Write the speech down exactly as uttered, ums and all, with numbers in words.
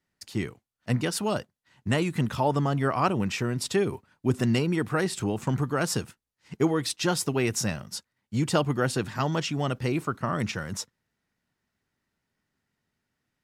Q. And guess what? Now you can call them on your auto insurance too with the Name Your Price tool from Progressive. It works just the way it sounds. You tell Progressive how much you want to pay for car insurance.